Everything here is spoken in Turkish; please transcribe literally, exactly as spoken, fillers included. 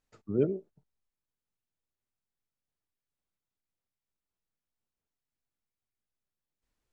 Katılıyorum.